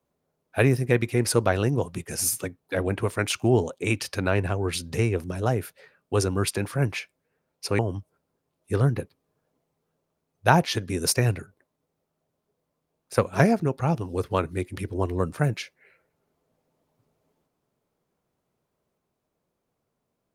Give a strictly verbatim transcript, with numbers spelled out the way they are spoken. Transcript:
How do you think I became so bilingual? Because, like, I went to a French school, eight to nine hours a day of my life was immersed in French. So, home, you learned it. That should be the standard. So, I have no problem with wanting making people wanna learn French.